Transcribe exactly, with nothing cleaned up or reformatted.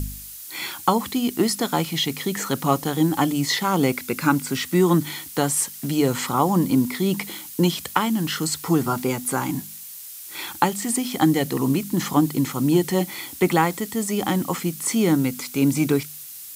Auch die österreichische Kriegsreporterin Alice Scharleck bekam zu spüren, dass wir Frauen im Krieg nicht einen Schuss Pulver wert seien. Als sie sich an der Dolomitenfront informierte, begleitete sie ein Offizier, mit dem sie durch